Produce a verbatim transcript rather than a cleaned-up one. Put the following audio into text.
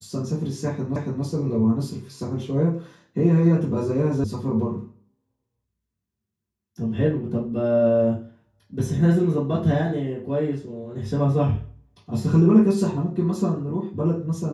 بس هنسافر الساحل الساحل مثلا، لو هنصرف في الساحل شوية، هي هي هتبقى زيها زي السفر بره. طب حلو. طب آه، بس احنا لازم نظبطها يعني كويس ونحسبها صح. اصل خلي بالك، لسه احنا ممكن مثلا نروح بلد مثلا